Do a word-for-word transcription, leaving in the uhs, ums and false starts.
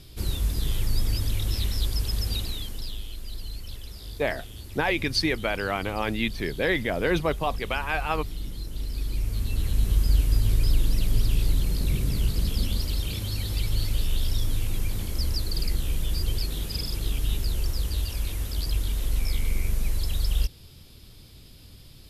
There. Now you can see it better on on YouTube. There you go. There's my pumpkin. I, I, I'm a